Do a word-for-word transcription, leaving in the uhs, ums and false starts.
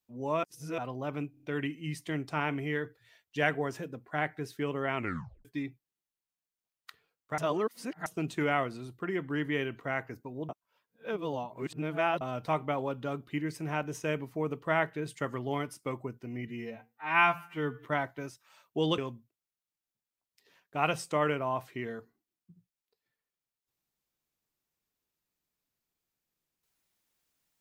was at eleven thirty Eastern time here. Jaguars hit the practice field around fifty. Less than two hours. It was a pretty abbreviated practice, but we'll uh, talk about what Doug Peterson had to say before the practice. Trevor Lawrence spoke with the media after practice. We'll look. Got to start it off here.